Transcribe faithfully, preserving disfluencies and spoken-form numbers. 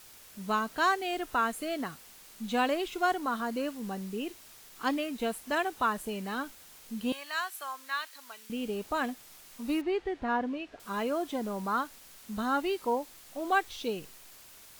વાંકાનેર પાસેના જળેશ્વર મહાદેવ મંદિર અને જસદણ પાસેના ઘેલા સોમનાથ મંદિરે પણ વિવિધ ધાર્મિક આયોજનોમાં ભાવિકો ઉમટશે.